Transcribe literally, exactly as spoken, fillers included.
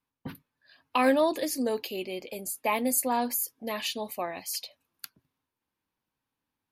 Arnold is located in Stanislaus National Forest.